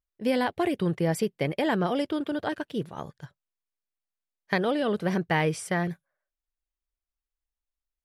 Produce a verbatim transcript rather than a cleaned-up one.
Vielä pari tuntia sitten elämä oli tuntunut aika kivalta. Hän oli ollut vähän päissään.